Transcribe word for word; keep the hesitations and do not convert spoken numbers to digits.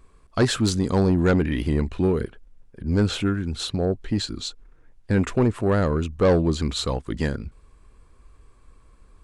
Ice was the only remedy he employed, administered in small pieces, and in twenty-four hours Bell was himself again.